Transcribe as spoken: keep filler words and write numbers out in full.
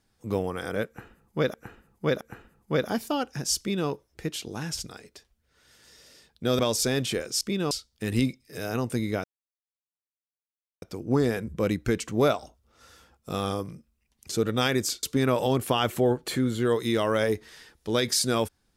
going at it. Wait, wait, wait. I thought Espino pitched last night. No, Bel Sanchez. Espino, and he, I don't think he got the win, but he pitched well. Um, so tonight it's Espino oh and five, four point two oh E R A. Blake Snell